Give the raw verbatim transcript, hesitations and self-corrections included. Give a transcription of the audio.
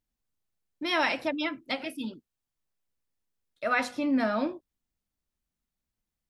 Meu, é que a minha. É que assim, eu acho que não.